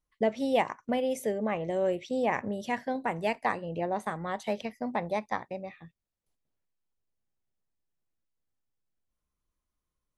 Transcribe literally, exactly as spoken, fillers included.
แล้วพี่อ่ะไม่ได้ซื้อใหม่เลยพี่อ่ะมีแค่เครื่องปั่นแยกกากอย่างเดียวเราสามารถใช้แค่เครื่องปั่นแยกกากได้ไหมคะ